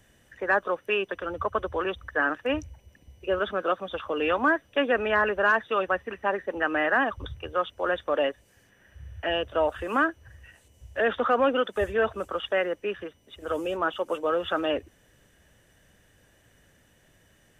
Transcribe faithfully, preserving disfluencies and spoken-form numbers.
σειρά τροφή το κοινωνικό παντοπολείο στην Ξάνθη, για να δώσουμε τρόφιμο στο σχολείο μας. Και για μια άλλη δράση, ο Βασίλης άρχισε μια μέρα. Έχουμε συγκεντρώσει πολλές φορές ε, τρόφιμα. Ε, στο χαμόγελο του παιδιού έχουμε προσφέρει επίσης τη συνδρομή μας όπως μπορούσαμε.